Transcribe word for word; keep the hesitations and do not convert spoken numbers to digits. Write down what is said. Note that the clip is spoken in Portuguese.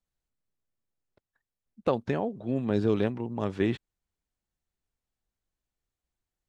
Então, tem algumas. Eu lembro uma vez